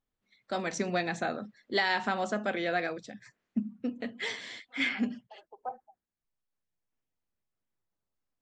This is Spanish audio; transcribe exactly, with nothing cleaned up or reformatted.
Comerse un buen asado. La famosa parrillada gaucha.